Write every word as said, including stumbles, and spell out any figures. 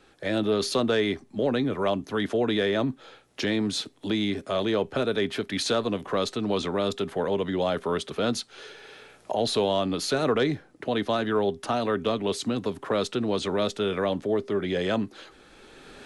And uh, Sunday morning at around three forty a.m., James Lee uh, Leo Pettit, age fifty-seven, of Creston, was arrested for O W I first offense. Also on Saturday, twenty-five-year-old Tyler Douglas Smith of Creston was arrested at around four thirty a.m.